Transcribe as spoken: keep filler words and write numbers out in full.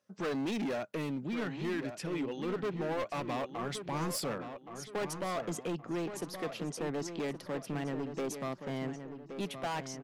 Media, and we are here to tell you a little bit more about our sponsor. Sports Ball is a great subscription service geared towards minor league baseball fans. Each box